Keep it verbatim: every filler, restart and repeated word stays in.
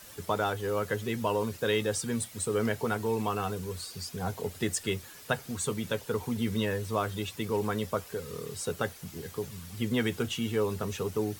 vypadá, že jo, a každý balon, který jde svým způsobem jako na golmana nebo nějak opticky, tak působí tak trochu divně, zvlášť když ty golmani pak se tak jako divně vytočí, že on tam šel tou